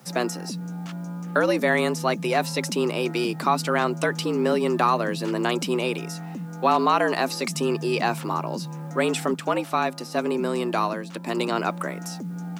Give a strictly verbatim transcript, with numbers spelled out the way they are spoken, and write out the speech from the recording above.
expenses. Early variants like the F sixteen A B cost around thirteen million dollars in the nineteen eighties, while modern F sixteen E F models range from twenty-five to seventy million dollars depending on upgrades.